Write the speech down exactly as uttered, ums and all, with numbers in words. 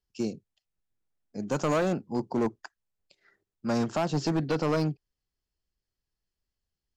كين الداتا لاين والكلوك. ما ينفعش اسيب الداتا لاين